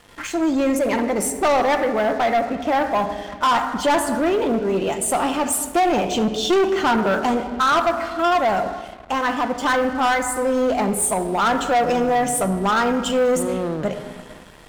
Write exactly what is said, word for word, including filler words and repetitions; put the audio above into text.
actually using, and I'm going to spill it everywhere if I don't be careful, uh, just green ingredients. So I have spinach and cucumber and avocado, and I have Italian parsley and cilantro in there, some lime juice, mm. but